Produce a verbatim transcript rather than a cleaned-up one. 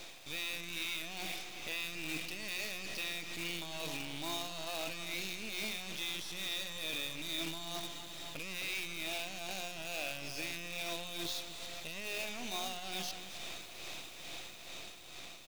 وهي إن تتك مضمارية جشرني مارية زيوش إماش